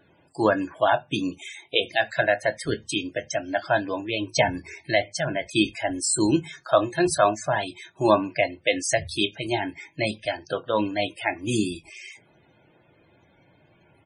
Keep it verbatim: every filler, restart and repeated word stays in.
กวนขวาปิงเอกอัครราชทูตจีนประจำนครหลวงเวียงจันทน์และเจ้าหน้าที่ขั้นสูงของทั้งสองฝ่ายร่วมกันเป็นสักขีพยานในการตกลงในครั้งนี้